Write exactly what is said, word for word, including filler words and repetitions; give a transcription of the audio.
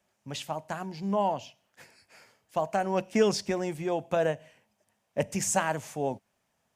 Mas faltámos nós. Faltaram aqueles que ele enviou para atiçar o fogo.